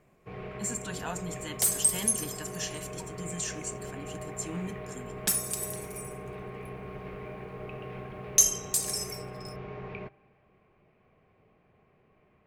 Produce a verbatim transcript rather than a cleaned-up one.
Es ist durchaus nicht selbstverständlich, dass Beschäftigte diese Schlüsselqualifikation mitbringen.